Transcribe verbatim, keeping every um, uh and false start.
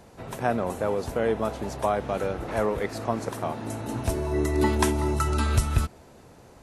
Panel that was very much inspired by the Aero X concept car.